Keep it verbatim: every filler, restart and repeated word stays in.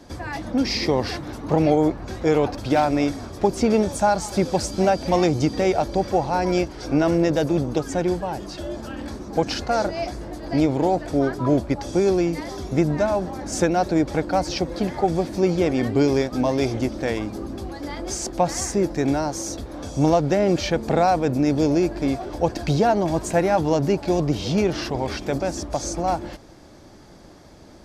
Ну що ж, промовив Ірод п'яний, по цілім царстві постинать малих дітей, а то погані нам не дадуть доцарювать. Почтар ні в року був підпилий, віддав сенатові приказ, щоб тільки в Вифлеємі били малих дітей. Спасити нас, младенче праведний великий, от п'яного царя владики, от гіршого ж тебе спасла